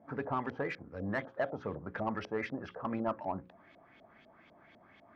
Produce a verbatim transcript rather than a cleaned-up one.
to the conversation. The next episode of The Conversation is coming up on